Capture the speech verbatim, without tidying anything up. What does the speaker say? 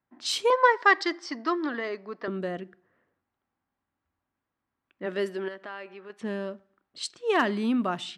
Ce mai faceți, domnule Gutenberg?" Vezi dumneata, Ghivuță, știa limba și